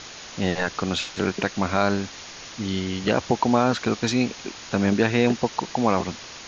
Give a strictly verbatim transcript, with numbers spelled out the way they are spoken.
eh, a conocer el Taj Mahal y ya poco más, creo que sí. También viajé un poco como a la frontera